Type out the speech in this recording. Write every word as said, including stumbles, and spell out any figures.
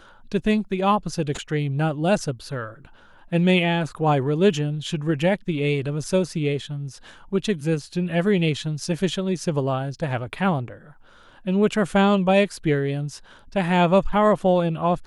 to think the opposite extreme not less absurd, and may ask why religion should reject the aid of associations which exist in every nation sufficiently civilized to have a calendar, and which are found by experience to have a powerful and often